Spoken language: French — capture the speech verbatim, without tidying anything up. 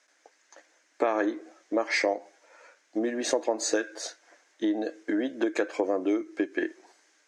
Paris, Marchand, mille huit cent trente-sept, in huit de quatre-vingt-deux pp.